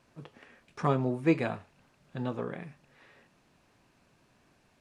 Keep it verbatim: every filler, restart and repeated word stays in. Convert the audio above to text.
Primal Vigor, another rare.